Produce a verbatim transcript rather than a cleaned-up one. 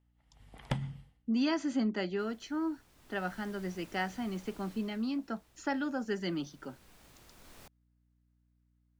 Día sesenta y ocho, trabajando desde casa en este confinamiento. Saludos desde México.